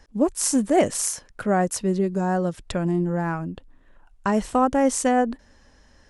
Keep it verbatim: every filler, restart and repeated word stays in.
"What's this?" cried Svidrigaïlov, turning round. "I thought I said..."